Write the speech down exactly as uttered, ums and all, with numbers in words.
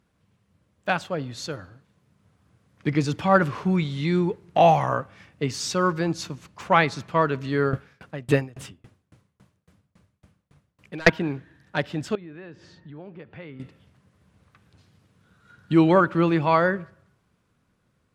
That's why you serve. Because it's part of who you are, a servant of Christ. It's part of your identity. And I can, I can tell you this, you won't get paid. You'll work really hard.